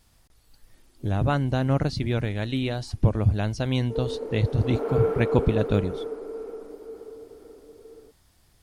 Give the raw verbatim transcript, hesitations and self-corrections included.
La banda no recibió regalías por los lanzamientos de estos discos recopilatorios.